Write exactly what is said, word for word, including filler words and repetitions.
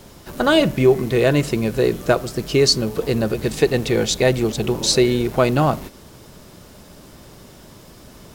And I'd be open to anything if, they, if that was the case, and if, and if it could fit into our schedules. I don't see why not.